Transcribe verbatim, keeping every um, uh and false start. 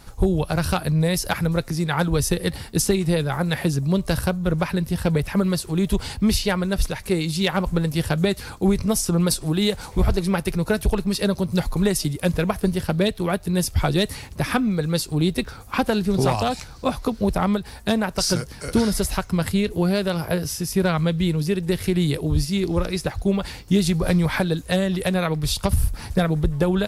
هو رخاء الناس، احنا مركزين على الوسائل. السيد هذا عندنا حزب منتخب ربح الانتخابات، حمل مسؤوليته، مش يعمل نفس الحكايه يجي يعمق بالانتخابات ويتنصب المسؤوليه ويحط لك جماعه تكنوقراط ويقول لك مش انا كنت نحكم. لا سيدي، انت ربحت الانتخابات ووعدت الناس بحاجات، تحمل مسؤوليتك، وحتى ألفين وتسعطاش احكم وتعمل. انا اعتقد س... تونس تستحق ما خير، وهذا الصراع ما بين وزير الداخليه ووزير ورئيس الحكومه يجب ان يحل الان، لان نلعب بالشقف، نلعب بالدوله،